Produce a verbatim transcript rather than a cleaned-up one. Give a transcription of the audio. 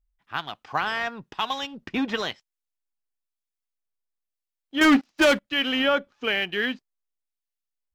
I'm a prime pummeling pugilist. You suck diddly-uck, Flanders.